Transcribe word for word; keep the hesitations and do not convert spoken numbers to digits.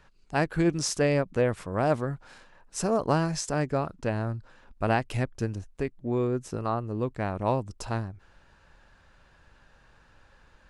I couldn't stay up there forever, so at last I got down, but I kept in the thick woods and on the lookout all the time.